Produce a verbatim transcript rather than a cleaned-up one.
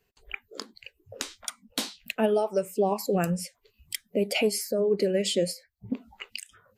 I love the floss ones. They taste so delicious.